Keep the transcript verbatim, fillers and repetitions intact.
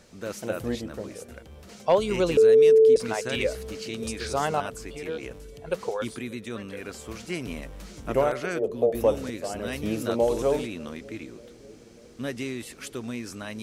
Достаточно быстро. Эти заметки писались в течение шестнадцати лет, и приведенные рассуждения отражают глубину моих знаний на тот или иной период. Надеюсь, что мои знания